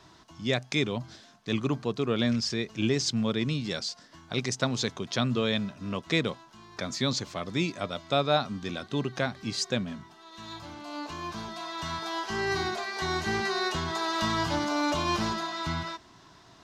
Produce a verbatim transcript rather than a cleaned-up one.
yaquero del grupo turolense Les Morenillas, al que estamos escuchando en No Quiero, canción sefardí adaptada de la turca Istemem.